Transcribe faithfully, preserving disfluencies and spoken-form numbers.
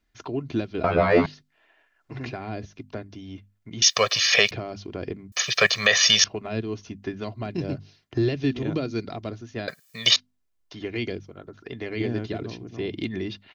das Grundlevel erreicht. Und klar, es gibt dann die E-Sport, die Fakers oder im Fußball die Messis, Ronaldos, die, die nochmal ein Level drüber ja. sind, aber das ist ja nicht die Regel, sondern das, in der Regel ja, sind die genau, alle schon genau. sehr ähnlich.